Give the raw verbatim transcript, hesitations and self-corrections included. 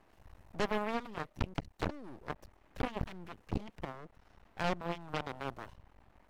There were really, I think, two or three hundred people elbowing one another.